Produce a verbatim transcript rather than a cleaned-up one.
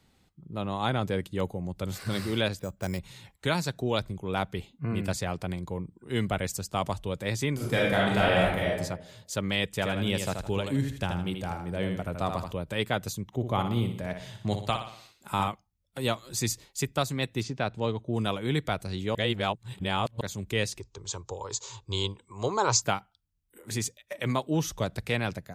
No, no aina on tietenkin joku, mutta niin yleisesti ottaen, niin kyllähän sä kuulet niin kuin läpi, mm. mitä sieltä niin kuin ympäristössä tapahtuu. Että eihän siinä tietenkään mitään järkeä, että sä, sä meet siellä niin, että sä et kuule yhtään mitään, mitä ympärillä tapahtuu. Että eikä tässä nyt kukaan niin tee, mutta... Äh, ja siis sitten taas miettii sitä, että voiko kuunnella ylipäätänsä joka ei vielä sun keskittymisen pois, niin mun mielestä, siis en mä usko, että keneltäkään